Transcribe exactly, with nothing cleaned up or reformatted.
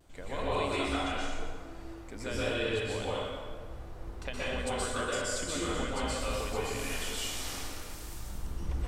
Okay, well, because that, that is what? ten points per deck, two hundred points of poison damage.